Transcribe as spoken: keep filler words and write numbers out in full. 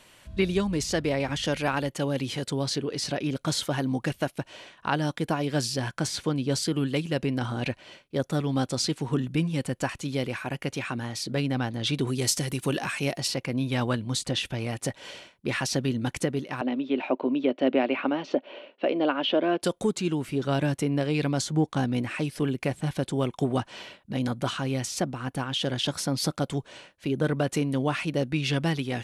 لليوم السابع عشر على التوالي تواصل إسرائيل قصفها المكثف على قطاع غزة، قصف يصل الليل بالنهار يطال ما تصفه البنية التحتية لحركة حماس، بينما نجده يستهدف الأحياء السكنية والمستشفيات. بحسب المكتب الإعلامي الحكومي التابع لحماس، فإن العشرات قتلوا في غارات غير مسبوقة من حيث الكثافة والقوة. بين الضحايا سبعة عشر شخصا سقطوا في ضربة واحدة بجباليا